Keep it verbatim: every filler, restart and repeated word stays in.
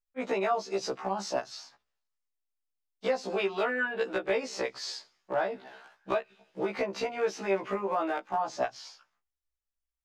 Everything else, it's a process. Yes, we learned the basics, right? But we continuously improve on that process.